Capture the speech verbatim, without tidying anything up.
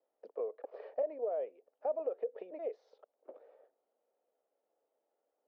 book. Anyway, have a look at this.